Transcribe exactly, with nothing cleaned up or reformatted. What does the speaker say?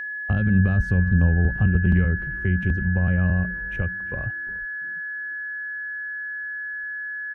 Ivan Vasov's novel Under the Yoke features Bayar Chakba.